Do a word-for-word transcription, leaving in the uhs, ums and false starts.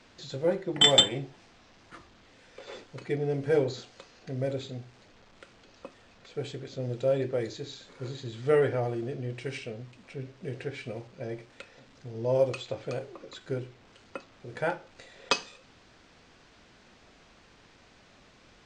It's a very good way of giving them pills and medicine, especially if it's on a daily basis, because this is very highly nutrition, nutritional egg. A lot of stuff in it that's good for the cat.